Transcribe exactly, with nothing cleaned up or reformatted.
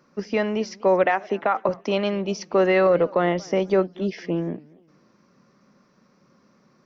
Su distribución discográfica obtienen disco de oro con el sello Geffen.